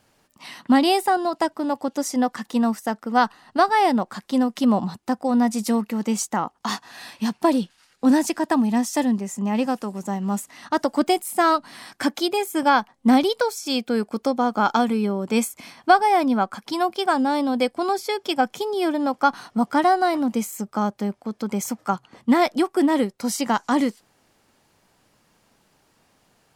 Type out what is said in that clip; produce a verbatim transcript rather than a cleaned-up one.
マリエさんのお宅の今年の柿の不作は我が家の柿の木も全く同じ状況でした。あ、やっぱり同じ方もいらっしゃるんですね。ありがとうございます。あと小鉄さん、柿ですがなり年という言葉があるようです。我が家には柿の木がないのでこの周期が木によるのかわからないのですが、ということで、そっかな、良くなる年がある